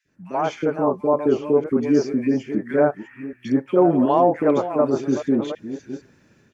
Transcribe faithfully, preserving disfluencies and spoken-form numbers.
baixa com a qual a pessoa podia se identificar de tão mal que ela estava se sentindo.